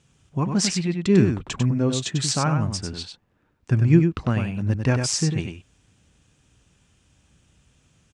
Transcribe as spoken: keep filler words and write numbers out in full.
What was he to do between those two silences, the mute plane and the deaf city?